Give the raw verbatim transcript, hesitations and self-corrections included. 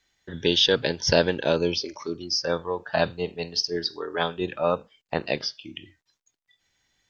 Bishop and seven others, including several cabinet ministers, were rounded up and executed.